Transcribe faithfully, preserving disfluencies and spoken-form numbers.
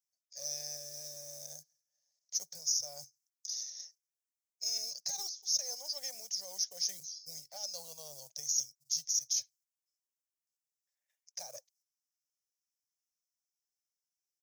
É... Deixa eu pensar. Hum, cara, não sei, eu não joguei muitos jogos que eu achei ruim. Ah, não, não, não, não, tem sim. Dixit. Cara,